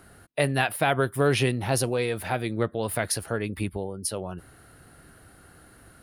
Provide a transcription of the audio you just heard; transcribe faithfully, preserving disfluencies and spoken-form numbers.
And that fabric version has a way of having ripple effects of hurting people and so on.